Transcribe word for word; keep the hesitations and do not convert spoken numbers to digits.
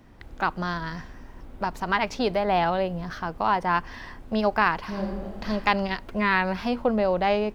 กลับมาแบบสามารถแอคทีฟได้แล้วอะไรอย่างเงี้ยค่ะก็อาจจะมีโอกาสทางทางการงานให้คุณเบลได้